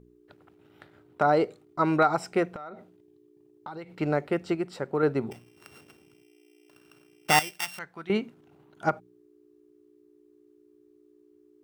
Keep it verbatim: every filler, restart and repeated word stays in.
তাই আমরা আজকে তার আরেকটি নাকে চিকিৎসা করে দিব। তাই আশা করি